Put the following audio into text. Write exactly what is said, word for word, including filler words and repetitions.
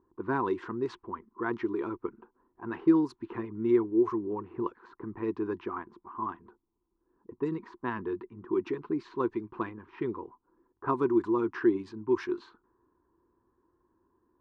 The valley from this point gradually opened, and the hills became mere water-worn hillocks compared to the giants behind. It then expanded into a gently sloping plain of shingle, covered with low trees and bushes.